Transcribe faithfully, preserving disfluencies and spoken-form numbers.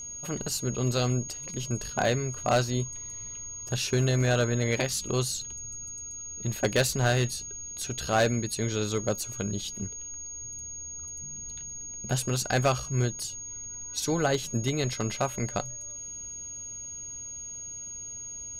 ist mit unserem täglichen Treiben quasi das Schöne mehr oder weniger restlos in Vergessenheit zu treiben, beziehungsweise sogar zu vernichten. Dass man das einfach mit so leichten Dingen schon schaffen kann.